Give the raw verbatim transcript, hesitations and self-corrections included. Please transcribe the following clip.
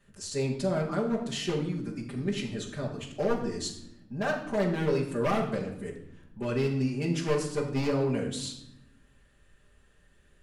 At the same time, I want to show you that the Commission has accomplished all this not primarily for our benefit, but in the interests of the owners.